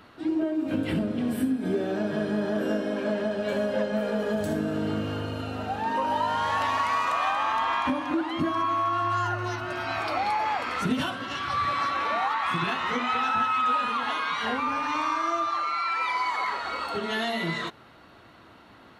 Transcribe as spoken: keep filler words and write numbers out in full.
มันเป็นคำสัญญาขอบคุณครับสวัสดีครับสวัสดีครับคุณกระพันธ์ด้วยสวัสดีครับเป็นไง